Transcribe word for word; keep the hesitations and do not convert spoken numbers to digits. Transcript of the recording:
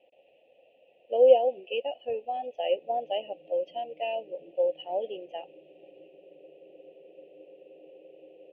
老友唔記得去灣仔灣仔峽道參加緩步跑練習